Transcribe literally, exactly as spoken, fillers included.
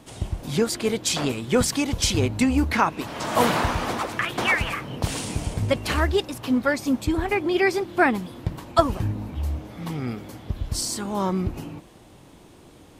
Yoskira-chie, Yoskira-chie, do you copy? Over. I hear ya. The target is conversing two hundred meters in front of me. Over. Hmm. So, um...